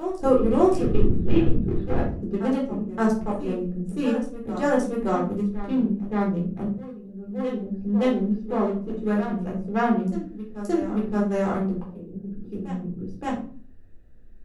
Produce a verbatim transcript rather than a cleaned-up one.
Also, you also describe the genetic as propagating conceived a jealous regard for this human surrounding and condemning historic situations and surroundings simply because they are undertaken with peculiar respect.